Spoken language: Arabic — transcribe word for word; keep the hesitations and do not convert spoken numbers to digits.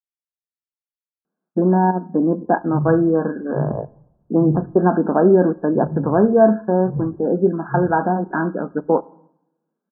هنا بنبدأ نغير، يعني تفكيرنا بيتغير والطريقة بتتغير، فكنت اجي المرحلة اللي بعدها يبقى عندي أصدقاء.